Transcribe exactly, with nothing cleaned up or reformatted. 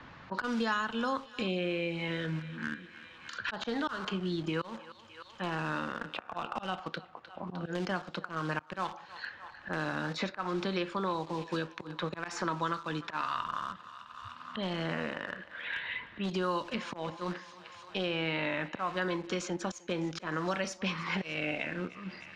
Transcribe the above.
cambiarlo e mm, facendo anche video, eh, cioè, ho, ho la foto, ovviamente la fotocamera, però eh, cercavo un telefono con cui appunto che avesse una buona qualità eh, video e foto, e, però ovviamente senza spendere, cioè non vorrei spendere